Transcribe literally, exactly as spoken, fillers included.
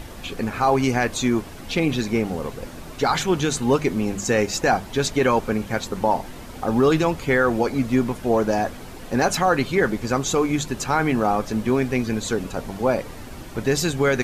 and how he had to change his game a little bit. Josh will just look at me and say, Steph, just get open and catch the ball. I really don't care what you do before that. And that's hard to hear because I'm so used to timing routes and doing things in a certain type of way. But this is where the